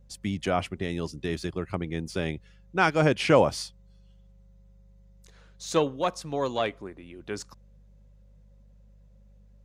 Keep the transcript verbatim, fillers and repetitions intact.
Speed, Josh McDaniels, and Dave Ziegler coming in saying, nah, go ahead, show us. So what's more likely to you? Does